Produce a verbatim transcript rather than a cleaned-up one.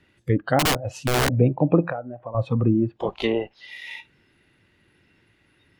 Cara, assim, é bem complicado, né, falar sobre isso, porque